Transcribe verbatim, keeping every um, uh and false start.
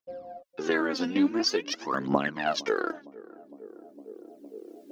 There is a new message from my master.